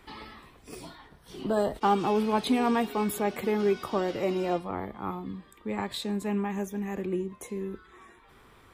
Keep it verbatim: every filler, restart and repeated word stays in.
But um, I was watching it on my phone, so I couldn't record any of our um, reactions, and my husband had to leave to